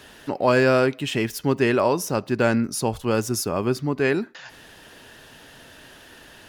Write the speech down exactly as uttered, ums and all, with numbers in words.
euer Geschäftsmodell aus? Habt ihr da ein Software-as-a-Service-Modell?